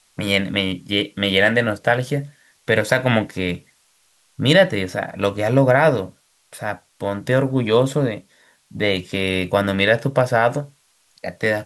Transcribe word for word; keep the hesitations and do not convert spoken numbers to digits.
me, llen- me, lle- me llenan de nostalgia, pero o sea, como que, mírate, o sea, lo que has logrado, o sea, ponte orgulloso de, de que cuando miras tu pasado, ya te das